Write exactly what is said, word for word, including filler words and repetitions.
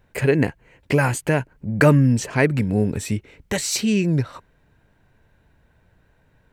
ꯈꯔꯅ ꯀ꯭ꯂꯥꯁꯇ ꯒꯝꯁ ꯍꯥꯏꯕꯒꯤ ꯃꯑꯣꯡ ꯑꯁꯤ ꯇꯁꯦꯡꯅ